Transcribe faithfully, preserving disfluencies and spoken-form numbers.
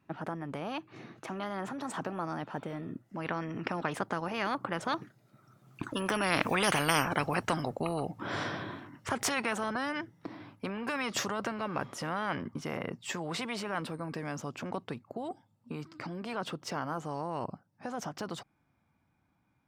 받았는데 작년에는 삼천사백만 원을 받은 뭐 이런 경우가 있었다고 해요. 그래서 임금을 올려달라라고 했던 거고, 사측에서는 임금이 줄어든 건 맞지만 이제 주 오십이 시간 적용되면서 준 것도 있고, 이 경기가 좋지 않아서 회사 자체도